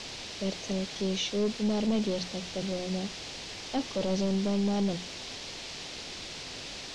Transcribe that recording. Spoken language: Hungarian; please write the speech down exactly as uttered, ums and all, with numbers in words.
perccel később már megértette volna, akkor azonban már nem.